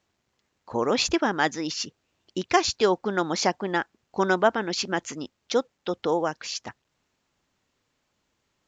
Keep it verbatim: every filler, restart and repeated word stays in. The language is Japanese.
殺してはまずいし、生かしておくのも癪なこの馬場の始末にちょっと当惑した。